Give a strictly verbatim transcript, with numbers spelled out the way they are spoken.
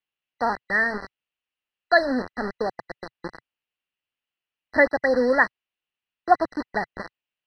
ก่อนหน้าก็ยังเห็นทำตัวแบบนี้เธอจะไปรู้ล่ะว่าเขาคิดแบบไหน